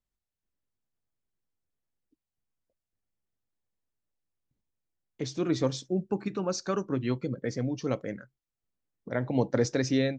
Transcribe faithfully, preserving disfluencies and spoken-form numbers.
Estos resorts un poquito más caros, pero yo digo que merece mucho la pena. Eran como tres mil trescientos